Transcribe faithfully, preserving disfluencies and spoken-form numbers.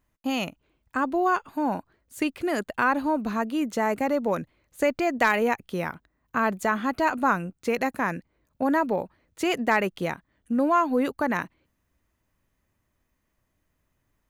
ᱦᱮᱸ ᱟᱵᱚᱣᱟᱜ ᱦᱚᱸ ᱥᱤᱠᱷᱱᱟᱹᱛ ᱟᱨᱦᱚᱸ ᱵᱷᱟᱹᱜᱤ ᱡᱟᱭᱜᱟ ᱨᱮᱵᱚᱱ ᱥᱮᱴᱮᱨ ᱫᱟᱲᱮᱭᱟᱜ ᱠᱮᱭᱟ ᱟᱨ ᱡᱟᱦᱟᱸᱴᱟᱜ ᱵᱟᱝ ᱪᱮᱫ ᱟᱠᱟᱱ ᱚᱱᱟ ᱵᱚ ᱪᱮᱫ ᱫᱟᱲᱮ ᱠᱮᱭᱟ ᱾ ᱱᱚᱣᱟ ᱦᱩᱭᱩᱜ ᱠᱟᱱᱟ